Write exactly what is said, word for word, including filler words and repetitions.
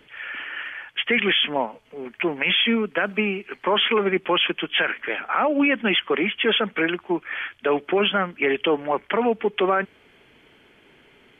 Stigli smo u tu misiju da bi proslavili posvetu crkve, a ujedno iskoristio sam priliku da upoznam, jer je to moje prvo putovanje